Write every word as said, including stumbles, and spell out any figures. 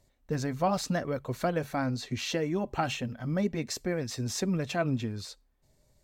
There's a vast network of fellow fans who share your passion and may be experiencing similar challenges.